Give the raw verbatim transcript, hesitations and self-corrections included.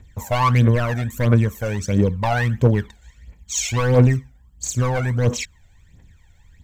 farming right in front of your face and you're buying to it slowly, slowly but